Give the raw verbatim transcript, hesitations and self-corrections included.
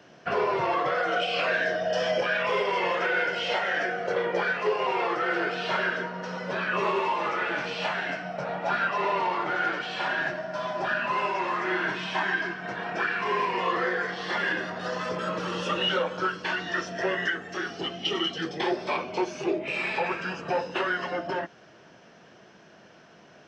You know I hustle. I'ma use my brain, I'ma run.